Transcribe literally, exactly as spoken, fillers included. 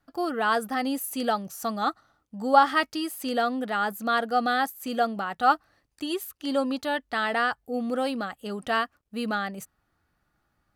को राजधानी सिलङसँग गुवाहाटी सिलङ राजमार्गमा सिलङबाट तिस किलोमिटर टाढा उम्रोईमा एउटा विमानस्थल छ।